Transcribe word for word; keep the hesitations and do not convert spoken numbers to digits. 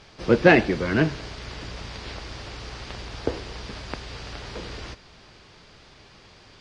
But thank you, Bernard.